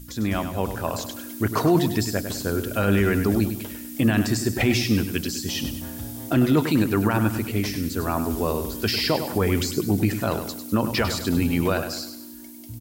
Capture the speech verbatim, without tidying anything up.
in the Arm podcast recorded this episode earlier in the week in anticipation of the decision and looking at the ramifications around the world, the shockwaves that will be felt, not just in the U S.